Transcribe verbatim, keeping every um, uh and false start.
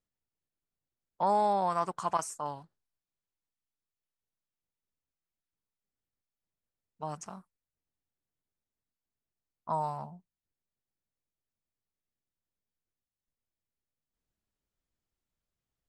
어, 나도 가봤어. 맞아. 어,